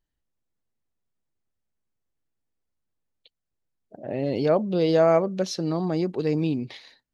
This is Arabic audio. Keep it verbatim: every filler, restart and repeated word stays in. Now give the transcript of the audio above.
آه، يا رب يا رب بس ان هم يبقوا دايمين.